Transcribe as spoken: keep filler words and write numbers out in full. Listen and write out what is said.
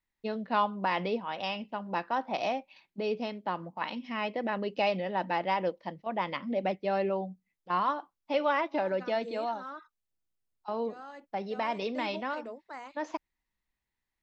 Nhưng không, bà đi Hội An xong bà có thể đi thêm tầm khoảng hai tới ba mươi cây nữa là bà ra được thành phố Đà Nẵng để bà chơi luôn. Đó, thấy quá trời Ôi đồ gần chơi vậy chưa? hả? Ừ, Trời ơi, tại vì ba chơi điểm đi này bốn ngày nó đủ mà. nó